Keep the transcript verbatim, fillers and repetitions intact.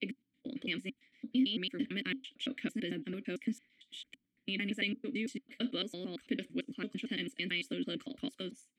Example, me for me, I show custom a mode post anything to do a buzz all with hot and I those call calls.